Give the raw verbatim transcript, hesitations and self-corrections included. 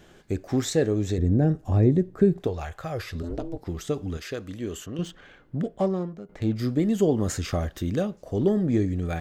Ve Coursera üzerinden aylık kırk dolar karşılığında bu kursa ulaşabiliyorsunuz. Bu alanda tecrübeniz olması şartıyla Columbia Üniversitesi